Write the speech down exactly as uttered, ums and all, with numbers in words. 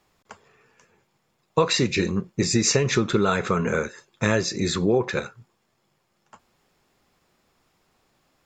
Oxygen is essential to life on Earth, as is water.